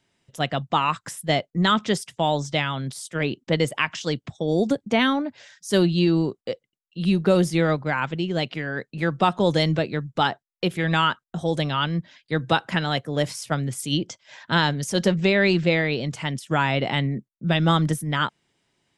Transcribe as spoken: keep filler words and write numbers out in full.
It's like a box that not just falls down straight, but is actually pulled down. So you you go zero gravity, like you're you're buckled in, but your butt, if you're not holding on, your butt kind of like lifts from the seat. Um, so it's a very, very intense ride. And my mom does not